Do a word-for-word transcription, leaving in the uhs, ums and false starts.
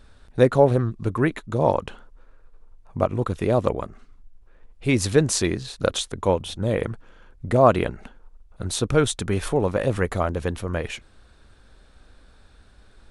They call him the Greek god. But look at the other one. He's Vinces, that's the god's name, guardian, and supposed to be full of every kind of information.